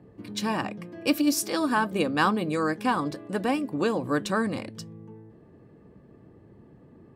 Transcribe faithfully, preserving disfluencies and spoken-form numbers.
check. If you still have the amount in your account, the bank will return it.